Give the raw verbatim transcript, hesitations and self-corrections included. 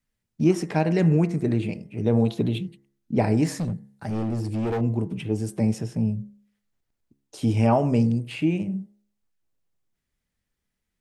E esse cara, ele é muito inteligente, ele é muito inteligente. E aí sim, aí eles viram um grupo de resistência, assim, que realmente